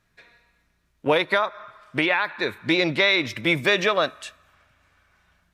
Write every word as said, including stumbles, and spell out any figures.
Wake up, be active, be engaged, be vigilant.